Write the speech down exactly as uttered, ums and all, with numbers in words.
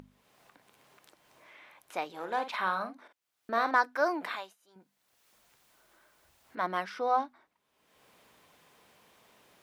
在游乐场，妈妈更开心。妈妈说：“